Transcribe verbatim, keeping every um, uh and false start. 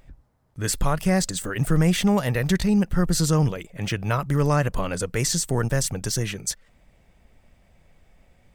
This podcast is for informational and entertainment purposes only and should not be relied upon as a basis for investment decisions.